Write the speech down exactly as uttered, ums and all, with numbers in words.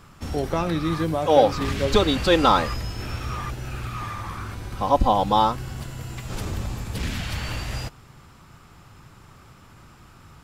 我刚刚已经先把它更新了。哦，就你最奶，好好跑好吗？